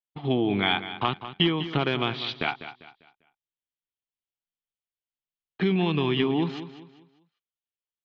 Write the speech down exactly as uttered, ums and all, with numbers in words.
報が発表されました。雲の様子